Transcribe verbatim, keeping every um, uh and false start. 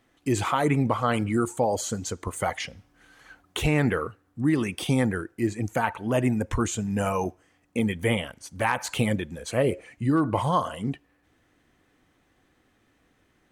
is hiding behind your false sense of perfection. Candor, really candor, is in fact letting the person know in advance. That's candidness. Hey, you're behind.